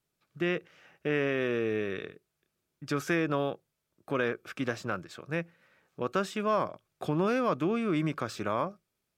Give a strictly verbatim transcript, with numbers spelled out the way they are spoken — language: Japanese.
で、えー、女性のこれ吹き出しなんでしょうね。私はこの絵はどういう意味かしら